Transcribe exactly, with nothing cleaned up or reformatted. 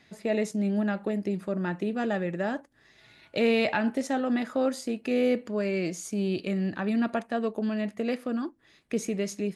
sociales ninguna cuenta informativa, la verdad. Eh, antes a lo mejor sí que, pues, si en- había un apartado como en el teléfono, que si deslizabas